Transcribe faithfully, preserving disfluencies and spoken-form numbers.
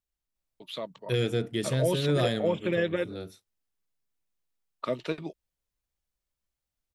Yoksa Evet evet yani geçen on sene de sene aynı on muhabbet sene evvel olmuştu zaten. kanka tabii